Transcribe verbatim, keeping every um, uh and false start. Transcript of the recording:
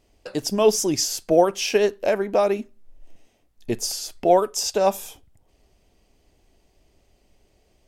It's mostly sports shit, everybody. It's sports stuff.